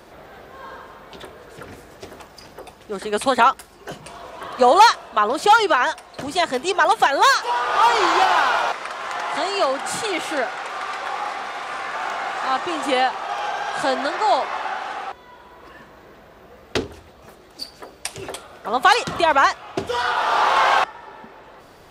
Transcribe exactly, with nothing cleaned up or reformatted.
又是一个搓长，有了，马龙削一板，弧线很低，马龙反了，哎呀，很有气势啊，并且很能够。马龙发力，第二板。